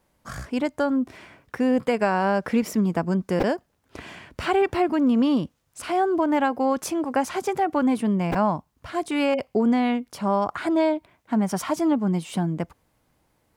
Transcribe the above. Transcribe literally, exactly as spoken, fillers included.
이랬던 그때가 그립습니다. 문득. 팔일팔구 님이 사연 보내라고 친구가 사진을 보내줬네요. 파주에 오늘 저 하늘 하면서 사진을 보내주셨는데